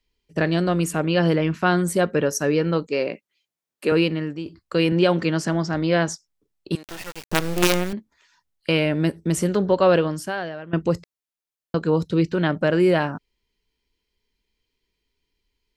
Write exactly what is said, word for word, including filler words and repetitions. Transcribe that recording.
extrañando a mis amigas de la infancia, pero sabiendo que, que hoy en el di- que hoy en día, aunque no seamos amigas, intuyo que están bien. Eh, me, me siento un poco avergonzada de haberme puesto que vos tuviste una pérdida.